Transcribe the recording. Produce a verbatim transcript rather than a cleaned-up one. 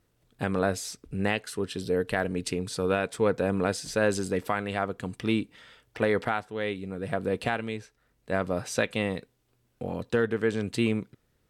M L S Next, which is their academy team. So that's what the M L S says, is they finally have a complete player pathway. You know, they have the academies, they have a second or third division team,